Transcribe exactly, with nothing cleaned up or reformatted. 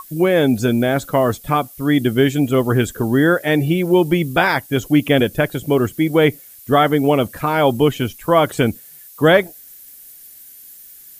wins in NASCAR's top three divisions over his career, and he will be back this weekend at Texas Motor Speedway driving one of Kyle Busch's trucks. And, Greg,